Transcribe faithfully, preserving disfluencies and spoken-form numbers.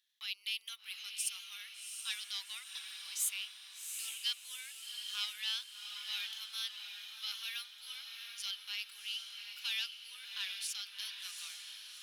অন্যান্য বৃহৎ চহৰ আৰু নগৰসমূহ হৈছে দুৰ্গাপুৰ, হাওৰা, বৰ্ধমান, বহৰমপুৰ, জলপাইগুৰি, খড়গপুৰ আৰু চন্দননগৰ।